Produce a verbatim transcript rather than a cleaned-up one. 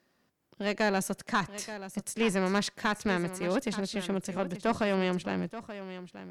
רגע לעשות קאט. אצלי זה ממש קאט מהמציאות, יש אנשים שמצליחות בתוך היום-יום שלהם.